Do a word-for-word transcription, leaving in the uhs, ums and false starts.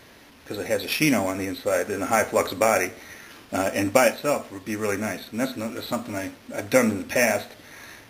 because it has a Shino on the inside and a high flux body, uh, and by itself would be really nice. And that's, not, that's something I, I've done in the past.